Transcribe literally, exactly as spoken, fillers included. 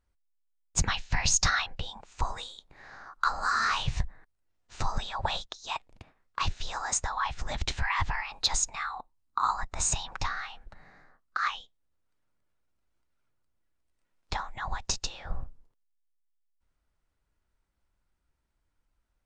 It's my first time being fully alive, fully awake, yet I feel as though I've lived forever and just now, all at the same time. I don't know what to do.